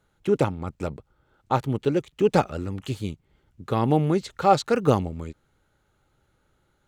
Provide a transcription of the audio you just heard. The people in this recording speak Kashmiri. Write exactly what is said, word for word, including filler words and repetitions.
تیوٗتاہ مطلب اتھ متعلق تیوٗتاہ علم کِہینۍ گامو مٔنٛزۍ، خاص کر گامو مٔنٛزۍ